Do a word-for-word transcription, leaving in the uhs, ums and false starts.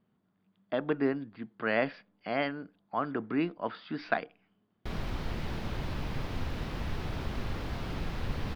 abandoned, depressed, and on the brink of suicide.